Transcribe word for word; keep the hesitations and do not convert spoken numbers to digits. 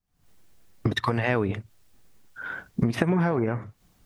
بتكون هاوية. بيسموها هاوية.